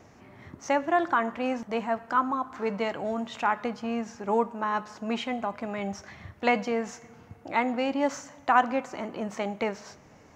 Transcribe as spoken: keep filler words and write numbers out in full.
Several countries, they have come up with their own strategies, roadmaps, mission documents, pledges and various targets and incentives